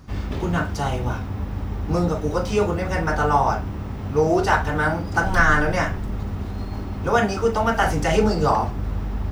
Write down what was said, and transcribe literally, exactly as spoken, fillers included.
กูหนักใจว่ะมึงกับกูก็เที่ยวกันด้วยกันมาตลอดรู้จักกันมาตั้งนานแล้วเนี่ยแล้ววันนี้กูต้องมาตัดสินใจให้มึงเหรอ